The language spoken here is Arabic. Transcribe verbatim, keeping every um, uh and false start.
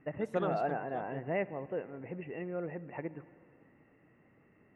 ده بس فكرة. انا انا انا انا زيك، ما, بطيق ما بحبش الانمي ولا بحب الحاجات دي